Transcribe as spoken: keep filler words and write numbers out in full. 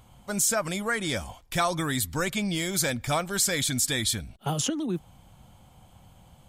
seven seventy Radio, Calgary's breaking news and conversation station. Uh, certainly we've